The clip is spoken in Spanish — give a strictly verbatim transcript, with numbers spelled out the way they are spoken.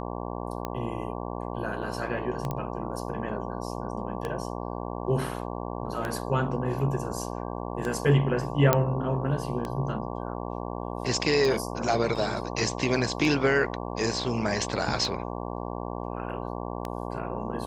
Eh, la, la saga de Jurassic Park, pero las primeras, las, las noventeras. Uf, no sabes cuánto me disfruté esas, esas películas y aún, aún me las sigo disfrutando. O sea, Es que es- la verdad, Steven Spielberg es un maestrazo. claro, claro, hombre, es